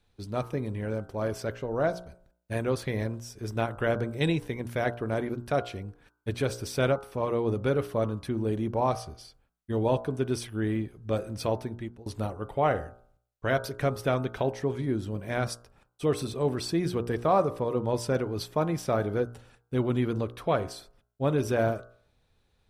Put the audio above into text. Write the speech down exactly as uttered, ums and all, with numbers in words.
There's nothing in here that implies sexual harassment. Lando's hands is not grabbing anything. In fact, we're not even touching. It's just a set-up photo with a bit of fun and two lady bosses. You're welcome to disagree, but insulting people is not required. Perhaps it comes down to cultural views. When asked sources overseas what they thought of the photo, most said it was funny side of it. They wouldn't even look twice. One is that